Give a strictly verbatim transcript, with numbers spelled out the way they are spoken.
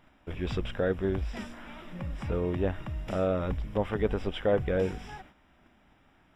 with your subscribers. So yeah, uh, don't forget to subscribe, guys.